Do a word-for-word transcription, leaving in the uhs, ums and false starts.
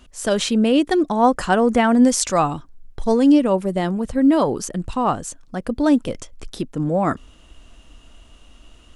So she made them all cuddle down in the straw, pulling it over them with her nose and paws like a blanket to keep them warm.